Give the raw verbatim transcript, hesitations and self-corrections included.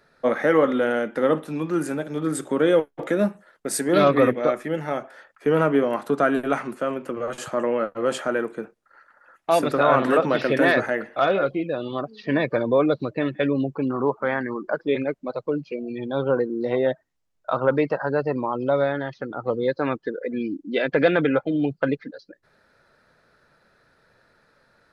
اه حلوه ال- انت جربت النودلز هناك، نودلز كوريه وكده؟ بس بيقولك اه بيبقى جربتها. في منها، في منها بيبقى محطوط عليه لحم، فاهم انت؟ مبقاش حرام، مبقاش حلال وكده. اه بس انت بس طبعا انا ما تلاقيك ما رحتش اكلتهاش هناك. بحاجه. ايوه اكيد انا ما رحتش هناك، انا بقول لك مكان حلو ممكن نروحه يعني، والاكل هناك ما تاكلش من هناك غير اللي هي اغلبيه الحاجات المعلبه يعني، عشان اغلبيتها ما بتبقى ال... يعني تجنب اللحوم وخليك في الاسماك.